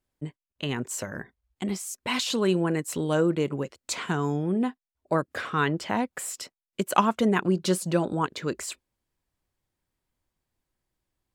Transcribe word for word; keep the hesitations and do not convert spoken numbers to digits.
answer. And especially when it's loaded with tone or context, it's often that we just don't want to express